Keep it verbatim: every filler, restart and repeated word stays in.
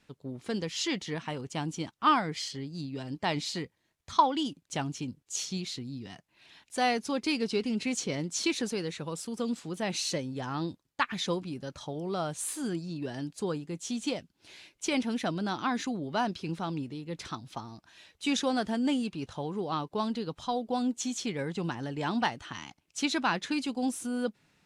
股份的市值还有将近二十亿元，但是套利将近七十亿元。在做这个决定之前，七十岁的时候，苏增福在沈阳大手笔的投了四亿元做一个基建，建成什么呢？二十五万平方米的一个厂房。据说呢，他那一笔投入啊，光这个抛光机器人就买了两百台。其实把炊具公司